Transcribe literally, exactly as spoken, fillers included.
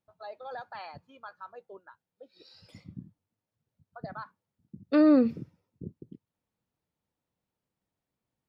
อะไรก็แล้วแต่ที่มาทำให้ตุลน่ะไม่ผิดเข้าใจป่ะอืม